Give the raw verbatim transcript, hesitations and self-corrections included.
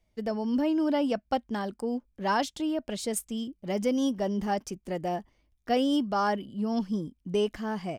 ಸಾವಿರದ ಒಂಬೈನೂರ ಎಪ್ಪತ್ತ್ನಾಲ್ಕು ರಾಷ್ಟ್ರೀಯ ಪ್ರಶಸ್ತಿ ರಜನೀಗಂಧ ಚಿತ್ರದ ಕಯಿ ಬಾರ್ ಯೂಂ ಹೀ ದೇಖಾ ಹೈ